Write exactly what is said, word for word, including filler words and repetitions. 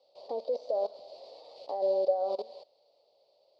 Thank you, sir. And um,